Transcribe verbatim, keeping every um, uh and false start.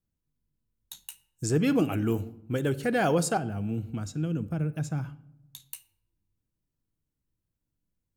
Zabibin allo mai ɗauke da wasu alamu masu launin farar ƙasa.